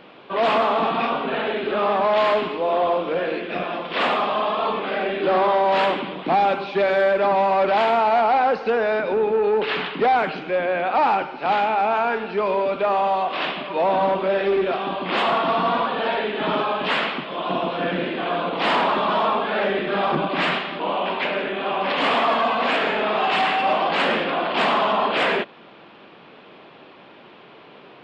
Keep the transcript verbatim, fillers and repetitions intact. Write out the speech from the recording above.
شرارست او گشته از تن جدا وا ویلا وا ویلا وا ویلا وا ویلا وا ویلا وا ویلا وا ویلا